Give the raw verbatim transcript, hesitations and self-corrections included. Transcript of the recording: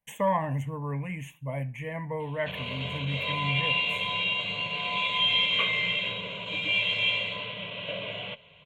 songs were released by Jambo Records and became hits.